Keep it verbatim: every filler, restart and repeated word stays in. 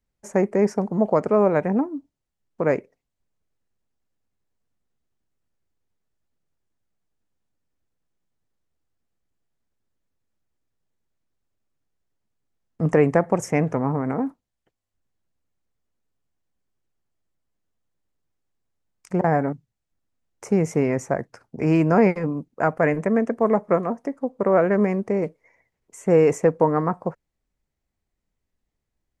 aceite y son como cuatro dólares, ¿no? Por ahí. Un treinta por ciento más o menos, ¿eh? Claro. Sí, sí, exacto. Y no, y aparentemente por los pronósticos probablemente se, se ponga más